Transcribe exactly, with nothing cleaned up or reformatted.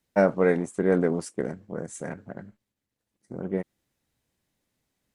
Ah, por el historial de búsqueda, puede ser. Ah, sí, porque